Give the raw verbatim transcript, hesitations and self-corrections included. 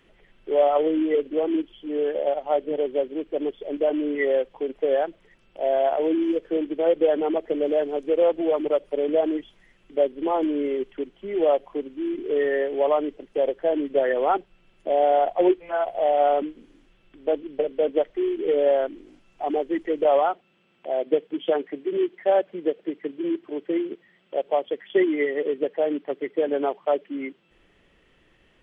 وأوي دوامش هاجر زازروت مش عندني كنتيا أوي في البداية بأنامك اللي أنا هجرب وأمرت فريلانش بزماني تركي وكردي ولاني تركيركاني دايوان أوي بزقي أمازيت داوا دستشان كردني كاتي دستي كردني بروتي باشك شيء إذا كان تكتيل لنا وخاكي